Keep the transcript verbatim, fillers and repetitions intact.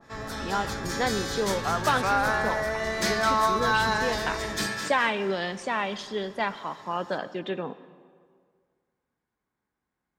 你要，那你就放心的走，你就去逐乐世界吧。下一轮、下一世再好好的，就这种。